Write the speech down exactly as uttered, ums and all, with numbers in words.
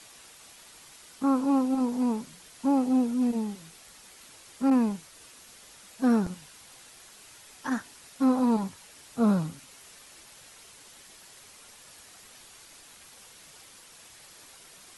うんうんうんうん。うんうんうん。うん。うん。あ、うんうん。うん。